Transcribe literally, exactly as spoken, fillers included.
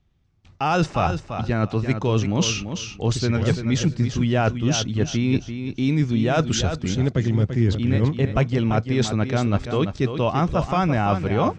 Α, α, για να το δει κόσμος, ώστε να διαφημίσουν τη δουλειά τους, γιατί είναι η δουλειά τους αυτή. Είναι επαγγελματίες πλέον. Είναι επαγγελματίες στο να κάνουν αυτό και το αν θα φάνε αύριο